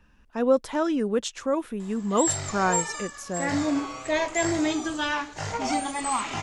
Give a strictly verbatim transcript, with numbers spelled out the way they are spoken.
I will tell you which trophy you most prize, it said.